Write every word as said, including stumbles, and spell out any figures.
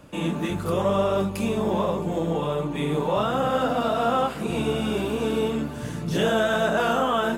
ذكراك وهو بواحين جاء